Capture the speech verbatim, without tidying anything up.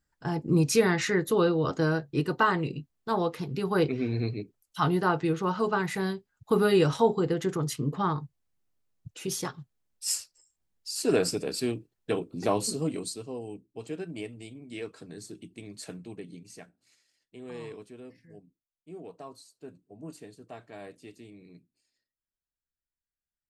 呃，你既然是作为我的一个伴侣，那我肯定会嗯哼哼哼，考虑到，比如说后半生会不会有后悔的这种情况去想。是的，是的，就有有时候，有时候，我觉得年龄也有可能是一定程度的影响，因为我哦，觉得是，我，因为我到的我目前是大概接近